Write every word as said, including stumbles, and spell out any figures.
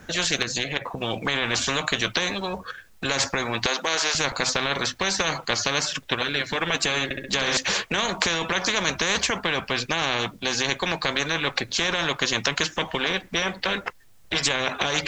Yo sí les dije como, miren, esto es lo que yo tengo, las preguntas bases, acá está la respuesta, acá está la estructura del informe, ya, ya es, no, quedó prácticamente hecho, pero pues nada, les dije como cambien lo que quieran, lo que sientan que es para pulir, bien, tal, y ya ahí